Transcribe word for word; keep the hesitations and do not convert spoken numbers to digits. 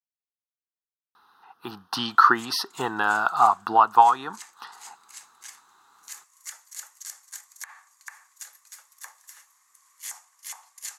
a decrease in uh, uh, blood volume.